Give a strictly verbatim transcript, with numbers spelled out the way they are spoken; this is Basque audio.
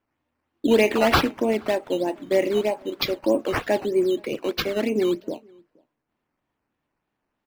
Gure klasikoetako bat berrirakurtzeko eskatu digute, Etxeberri medikua.